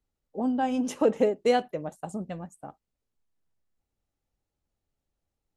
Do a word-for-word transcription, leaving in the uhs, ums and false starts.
オンライン上で出会ってました。遊んでました。